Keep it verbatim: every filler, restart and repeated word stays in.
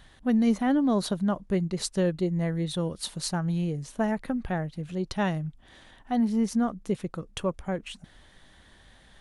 When these animals have not been disturbed in their resorts for some years, they are comparatively tame, and it is not difficult to approach them.